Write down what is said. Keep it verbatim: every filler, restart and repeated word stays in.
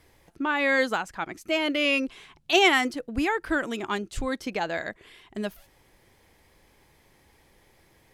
Myers, Last Comic Standing, and we are currently on tour together. And the